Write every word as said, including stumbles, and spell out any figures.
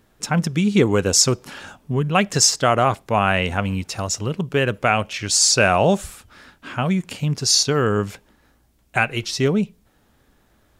time to be here with us. So we'd like to start off by having you tell us a little bit about yourself, how you came to serve at H C O E.